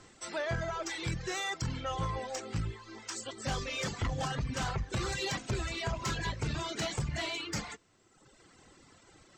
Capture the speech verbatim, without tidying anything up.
where I really didn't know. So tell me if you wanna do ya, do ya wanna do this thing?